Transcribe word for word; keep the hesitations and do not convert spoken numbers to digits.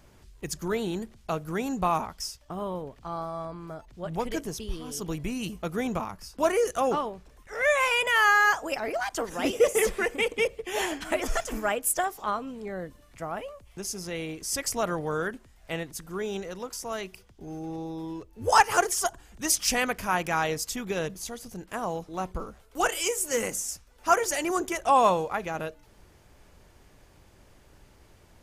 It's green. A green box. Oh, um, what, what could, could this be? possibly be? A green box. What is? Oh. Oh. Raina! Wait, are you allowed to write? Are you allowed to write stuff on your drawing? This is a six-letter word, and it's green. It looks like... What? How did... So this Chamakai guy is too good. It starts with an L. Leper. What is this? How does anyone get... Oh, I got it.